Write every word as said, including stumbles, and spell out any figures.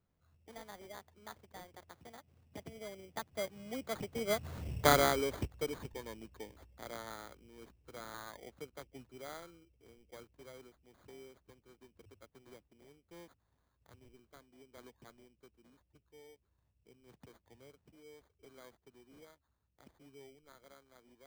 una Navidad mágica en Cartagena, que ha tenido un impacto muy positivo para los sectores económicos, para nuestra oferta cultural en cualquiera de los museos, centros de interpretación de yacimientos, a nivel también de alojamiento turístico, en nuestros comercios, en la hostelería. Ha sido una gran Navidad.